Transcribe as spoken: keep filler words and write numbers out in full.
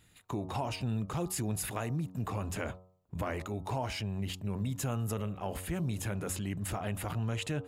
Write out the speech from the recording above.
GoCaution kautionsfrei mieten konnte. Weil GoCaution nicht nur Mietern, sondern auch Vermietern das Leben vereinfachen möchte,